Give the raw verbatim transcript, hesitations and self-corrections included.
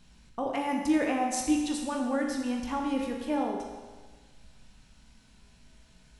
Oh, Anne, dear Anne, speak just one word to me and tell me if you're killed.